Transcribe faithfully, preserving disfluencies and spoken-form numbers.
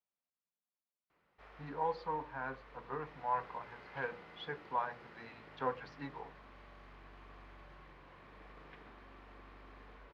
He also has a birthmark on his head shaped like the Georgia's eagle.